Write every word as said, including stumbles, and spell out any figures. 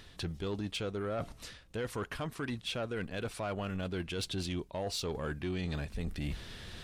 to build each other up. Therefore, comfort each other and edify one another just as you also are doing. And I think the